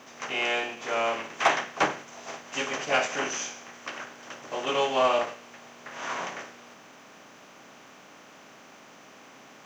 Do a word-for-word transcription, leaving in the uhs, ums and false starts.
and um, give the casters a little uh,